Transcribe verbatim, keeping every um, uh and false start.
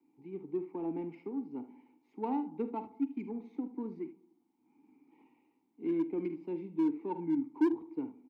dire deux fois la même chose, soit deux parties qui vont s'opposer. Et comme il s'agit de formules courtes,